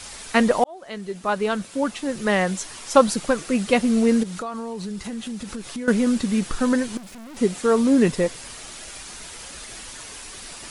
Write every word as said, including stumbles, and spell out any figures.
and all ended by the unfortunate man's subsequently getting wind of Goneril's intention to procure him to be permanently committed for a lunatic.